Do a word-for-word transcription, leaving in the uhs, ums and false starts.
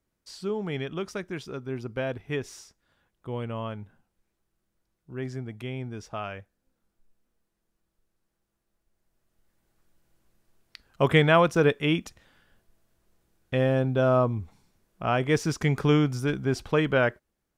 assuming it looks like there's a, there's a bad hiss going on, raising the gain this high. Okay, now it's at an eight, and um, I guess this concludes th this playback.